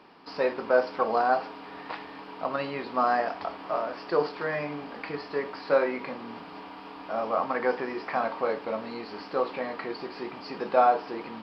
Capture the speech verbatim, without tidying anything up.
save the best for last. I'm going to use my uh, steel string acoustic, so you can, uh, I'm going to go through these kind of quick, but I'm going to use the steel string acoustic so you can see the dots, so you can